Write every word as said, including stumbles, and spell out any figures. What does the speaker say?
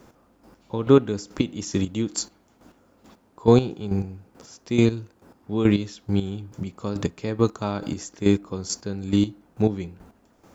although the speed is reduced going in still worries me because the cable car is still constantly moving